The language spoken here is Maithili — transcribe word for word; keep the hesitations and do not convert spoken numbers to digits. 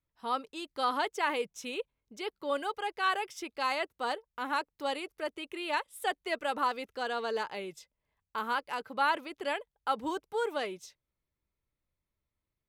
हम ई कहय चाहैत छी जे कोनो प्रकारक शिकायत पर अहाँक त्वरित प्रतिक्रिया सत्ते प्रभावित करय वला अछि। अहाँक अखबार वितरण अभूतपूर्व अछि।